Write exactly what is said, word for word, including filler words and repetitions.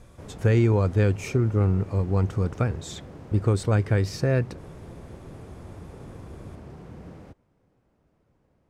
they or their children uh, want to advance. Because like I said,